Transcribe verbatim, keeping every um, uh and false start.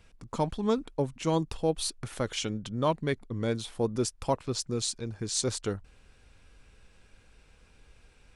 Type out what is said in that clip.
The compliment of John Thorpe's affection did not make amends for this thoughtlessness in his sister.